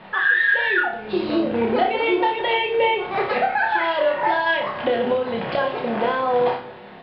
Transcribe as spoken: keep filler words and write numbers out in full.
Ding, ding, ding, ding. How to fly, the moon is dark now.